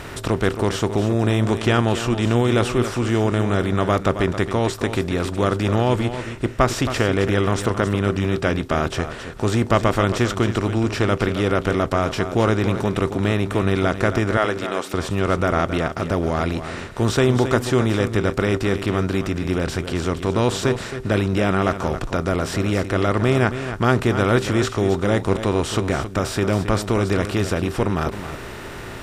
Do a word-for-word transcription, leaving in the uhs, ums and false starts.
nostro percorso comune invochiamo su di noi la sua effusione, una rinnovata Pentecoste che dia sguardi nuovi e passi celeri al nostro cammino di unità e di pace. Così Papa Francesco introduce la preghiera per la pace, cuore dell'incontro ecumenico, nella cattedrale di Nostra Signora d'Arabia ad Awali, con sei invocazioni lette da preti e archimandriti di diverse chiese ortodosse, dall'indiana alla copta, dalla siriaca all'armena, ma anche dall'arcivescovo greco ortodosso Gattas e da un pastore della Chiesa riformata